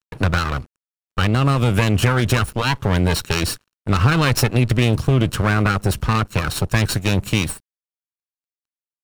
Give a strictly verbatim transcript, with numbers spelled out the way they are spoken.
Nevada, by none other than Jerry Jeff Walker in this case, and the highlights that need to be included to round out this podcast. So thanks again, Keith.